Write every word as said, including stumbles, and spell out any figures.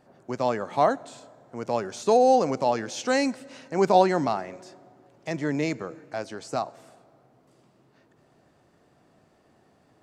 with all your heart, and with all your soul, and with all your strength, and with all your mind, and your neighbor as yourself.